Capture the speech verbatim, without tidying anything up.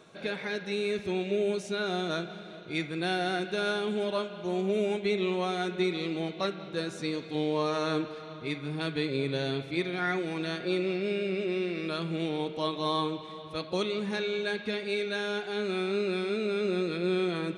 حديث موسى إذ ناداه ربه بالوادي المقدس طوى اذهب إلى فرعون إنه طغى فقل هل لك إلى أن